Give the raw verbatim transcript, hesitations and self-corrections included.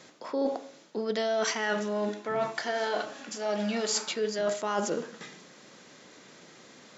who would have broken the news to the father.